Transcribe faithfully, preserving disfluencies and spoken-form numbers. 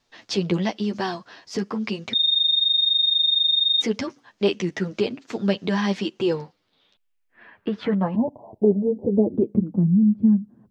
Trình Đốn lại yêu bào rồi cung kính thưa: Sư thúc, đệ tử Thường Tiễn phụng mệnh đưa hai vị tiểu. Y chưa nói hết, đột nhiên trên đại điện thần quái nghiêm trang,